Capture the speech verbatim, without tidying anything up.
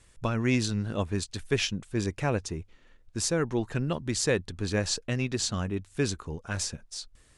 By reason of his deficient physicality, the cerebral cannot be said to possess any decided physical assets.